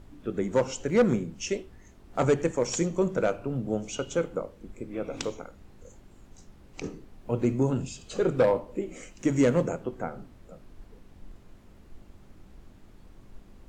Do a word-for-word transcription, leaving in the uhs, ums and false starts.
dei vostri amici, avete forse incontrato un buon sacerdote che vi ha dato tanto, o dei buoni sacerdoti che vi hanno dato tanto.